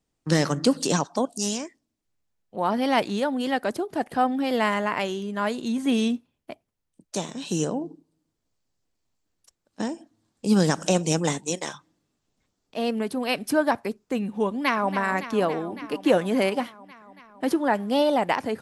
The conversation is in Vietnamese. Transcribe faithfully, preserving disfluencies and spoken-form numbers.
Về còn chúc chị học tốt nhé. Ủa thế là ý ông nghĩ là có chúc thật không hay là lại nói ý gì? Chả hiểu. Đấy. Nhưng mà gặp em thì em làm như thế nào? Em nói chung em chưa gặp cái tình huống nào mà kiểu cái kiểu như thế cả. Nói chung là nghe là đã thấy